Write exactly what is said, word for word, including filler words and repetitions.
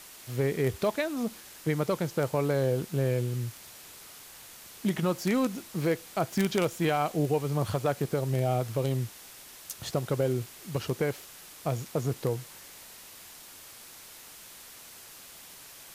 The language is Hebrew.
וטוקנס, ועם הטוקנס אתה יכול ל- ל- לקנות ציוד, והציוד של עשייה הוא רוב הזמן חזק יותר מהדברים שאתה מקבל בשוטף, אז, אז זה טוב.